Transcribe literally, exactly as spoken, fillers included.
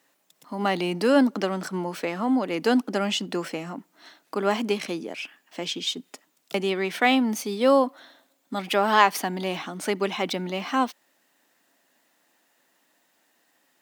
هما لي دو نقدرو نخمو فيهم و لي دو نقدرو نشدو فيهم، كل واحد يخير فاش يشد. هادي ريفريم نسيو نرجعوها عفسة مليحة، نصيبو الحاجة مليحة.